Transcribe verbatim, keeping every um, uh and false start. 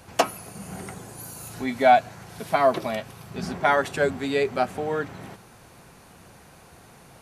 we've got the power plant. This is a Power Stroke V eight by Ford.